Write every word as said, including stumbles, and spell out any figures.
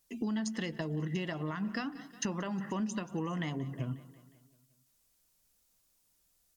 una estreta gorgera blanca sobre un fons de color neutre.